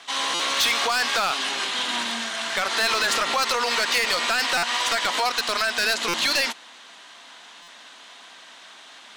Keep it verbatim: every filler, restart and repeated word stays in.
cinquanta, cartello destra quattro, lunga tieni ottanta, stacca forte, tornante destro, chiude in